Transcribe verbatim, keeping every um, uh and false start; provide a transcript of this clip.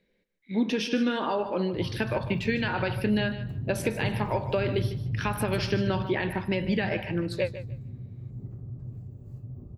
gute Stimme auch und ich treffe auch die Töne, aber ich finde, es gibt einfach auch deutlich krassere Stimmen noch, die einfach mehr Wiedererkennungswert